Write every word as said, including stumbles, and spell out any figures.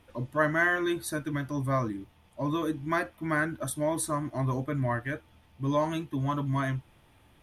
of primarily sentimental value, although it might command a small sum on the open market, belonging to one of my